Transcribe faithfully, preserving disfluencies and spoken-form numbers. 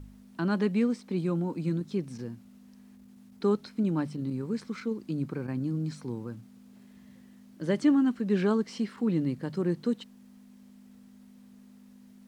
Она добилась приема у Янукидзе. Тот внимательно ее выслушал и не проронил ни слова. Затем она побежала к Сейфуллиной, которая точно